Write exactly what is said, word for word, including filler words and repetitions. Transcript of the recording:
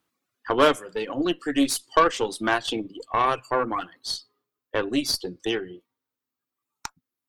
However, they only produce partials matching the odd harmonics, at least in theory.